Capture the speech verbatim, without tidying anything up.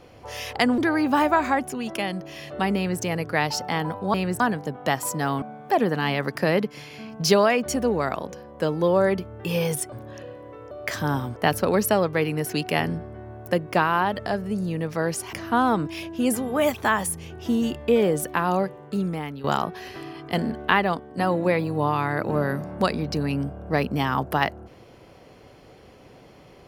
And to Revive Our Hearts Weekend, my name is Dana Gresh, and one name is one of the best known, better than I ever could. Joy to the world. The Lord is come. That's what we're celebrating this weekend. The God of the universe come. He's with us. He is our Emmanuel. And I don't know where you are or what you're doing right now, but